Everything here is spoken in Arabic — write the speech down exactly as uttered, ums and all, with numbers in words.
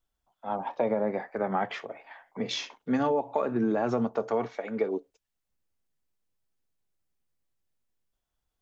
أنا محتاج أراجع كده معاك شوية. ماشي، مين هو القائد اللي هزم التتار في عين جالوت؟